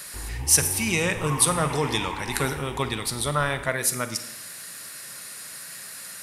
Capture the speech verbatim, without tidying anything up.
să fie în zona Goldilocks, adică Goldilocks, în zona aia care sunt la distanță.